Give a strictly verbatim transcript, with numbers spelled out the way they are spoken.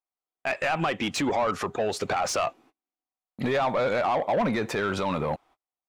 that might be too hard for Poles to pass up. Yeah, I, I, I want to get to Arizona, though.